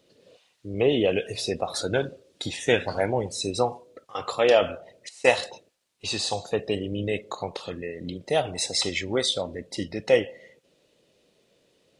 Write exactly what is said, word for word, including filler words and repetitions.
Mais il y a le F C Barcelone qui fait vraiment une saison incroyable. Certes, ils se sont fait éliminer contre les- l'Inter, mais ça s'est joué sur des petits détails.